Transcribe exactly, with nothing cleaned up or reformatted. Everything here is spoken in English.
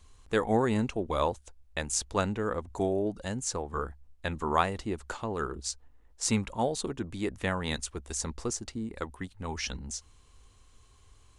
Their oriental wealth and splendor of gold and silver and variety of colors seemed also to be at variance with the simplicity of Greek notions.